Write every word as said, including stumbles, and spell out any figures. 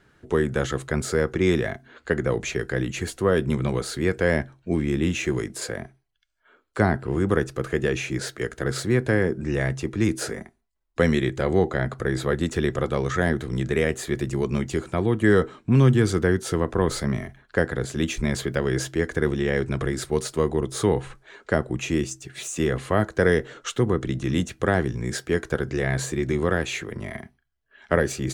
И даже в конце апреля, когда общее количество дневного света увеличивается. Как выбрать подходящий спектр света для теплицы? По мере того, как производители продолжают внедрять светодиодную технологию, многие задаются вопросами, как различные световые спектры влияют на производство огурцов, как учесть все факторы, чтобы определить правильный спектр для среды выращивания. Российский